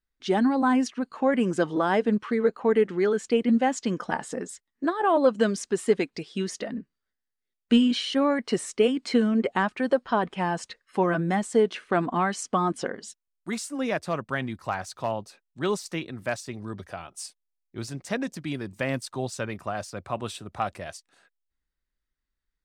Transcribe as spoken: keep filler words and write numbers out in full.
generalized recordings of live and pre-recorded real estate investing classes, not all of them specific to Houston. Be sure to stay tuned after the podcast for a message from our sponsors. Recently, I taught a brand new class called Real Estate Investing Rubicons. It was intended to be an advanced goal-setting class that I published to the podcast.